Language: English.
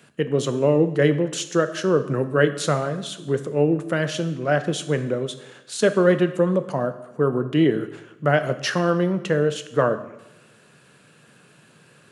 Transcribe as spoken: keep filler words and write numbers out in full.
It was a low, gabled structure of no great size, with old-fashioned lattice windows separated from the park, where were deer, by a charming terraced garden.